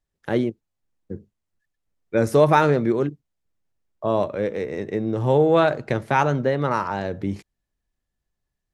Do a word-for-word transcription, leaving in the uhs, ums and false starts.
اي. بس هو فعلا كان بيقول اه ان هو كان فعلا دايما ع-